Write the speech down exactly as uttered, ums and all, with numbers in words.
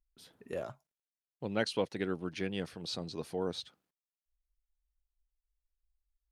Yeah. Well, next we'll have to get her Virginia from Sons of the Forest.